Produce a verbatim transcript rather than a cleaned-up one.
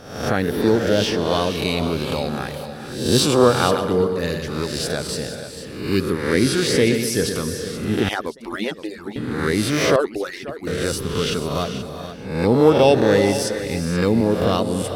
trying to field dress your wild game with a dull knife. This is where Outdoor Edge really steps in. With the razor safe system, you can have a brand new razor sharp blade with just the push of a button. No more dull blades and no more problems